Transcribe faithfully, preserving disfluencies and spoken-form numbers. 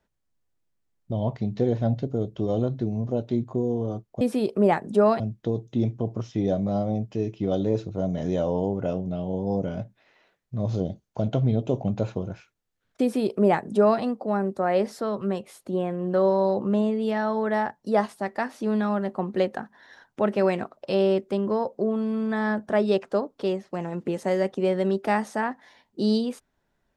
No, qué interesante, pero tú hablas de un ratico, ¿a Sí, sí, mira, yo, cuánto tiempo aproximadamente equivale eso? O sea, media hora, una hora, no sé. ¿Cuántos minutos o cuántas horas? sí, sí, mira, yo en cuanto a eso me extiendo media hora y hasta casi una hora completa. Porque bueno, eh, tengo un trayecto que es, bueno, empieza desde aquí, desde mi casa y